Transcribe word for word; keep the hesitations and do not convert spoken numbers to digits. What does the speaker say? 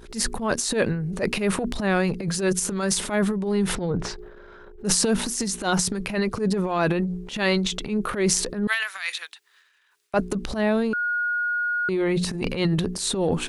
it is quite certain that careful ploughing exerts the most favourable influence. The surface is thus mechanically divided, changed, increased and renovated, but the ploughing is to the end sought.